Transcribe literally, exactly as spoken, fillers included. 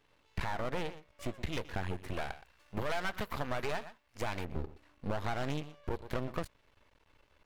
ଠାରରେ ଚିଠି ଲେଖା ହେଇଥିଲା। ଭୋଳାନାଥ ଖମାରିଆ ଜାଣିବୁ ମହାରାଣୀ ପୁତ୍ରଙ୍କ